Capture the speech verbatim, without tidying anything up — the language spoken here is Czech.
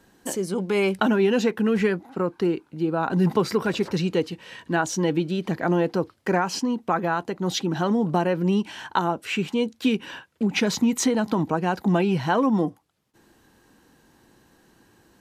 si zuby. Ano, jen řeknu, že pro ty divá, posluchače, kteří teď nás nevidí, tak ano, je to krásný plakátek, nosím helmu barevný a všichni ti účastníci na tom plakátku mají helmu.